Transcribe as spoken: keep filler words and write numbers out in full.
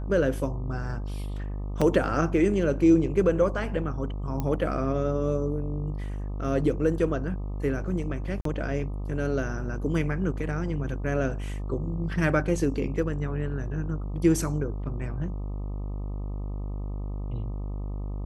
với lại phần mà hỗ trợ, kiểu giống như là kêu những cái bên đối tác để mà họ họ hỗ trợ uh, dựng lên cho mình á, thì là có những bạn khác hỗ trợ em, cho nên là là cũng may mắn được cái đó. Nhưng mà thật ra là cũng hai ba cái sự kiện kế bên nhau nên là nó nó cũng chưa xong được phần nào hết.